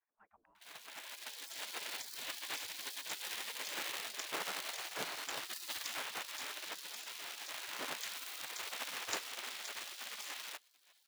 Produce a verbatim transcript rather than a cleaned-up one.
like a boss.